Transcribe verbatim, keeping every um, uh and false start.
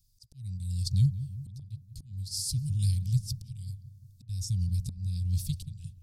sparande just nu. Utan det kom ju så lägligt bara det här samarbetet när vi fick det.